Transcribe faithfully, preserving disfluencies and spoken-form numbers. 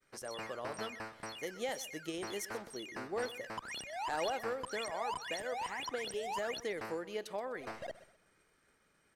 that were put on them, then yes, the game is completely worth it. However, there are better Pac-Man games out there for the Atari.